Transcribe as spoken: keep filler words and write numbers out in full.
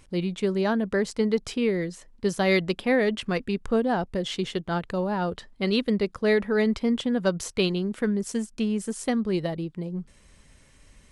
Lady Juliana burst into tears, desired the carriage might be put up as she should not go out, and even declared her intention of abstaining from Missus D's assembly that evening.